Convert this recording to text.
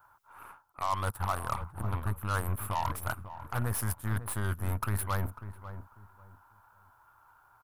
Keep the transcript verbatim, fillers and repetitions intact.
Ahmed Hayya, in particular in France then. And this is due to the increased rain